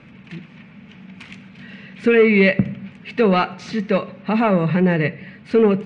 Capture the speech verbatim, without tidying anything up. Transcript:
それゆえ人は父と母を離れ、その